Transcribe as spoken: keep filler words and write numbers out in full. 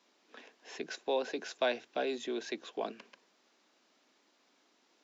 six four six five five zero six one.